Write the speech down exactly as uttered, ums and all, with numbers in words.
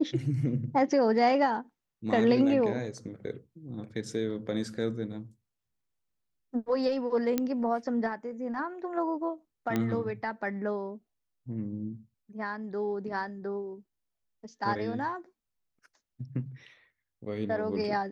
ऐसे हो जाएगा? कर मार देना लेंगे वो? क्या है इसमें फिर। हाँ, फिर से पनिश कर देना। वो यही बोलेंगे, बहुत समझाते थे ना हम तुम लोगों को, पढ़ हाँ लो हाँ। बेटा पढ़ लो, हम्म। ध्यान दो ध्यान दो। पछता रहे हो वही। ना अब? वही ना बोल करोगे रहे। याद?